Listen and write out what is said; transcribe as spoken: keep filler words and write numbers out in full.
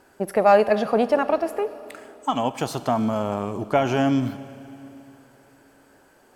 Nické Valley, takže chodíte na protesty? Áno, občas sa tam ukážem.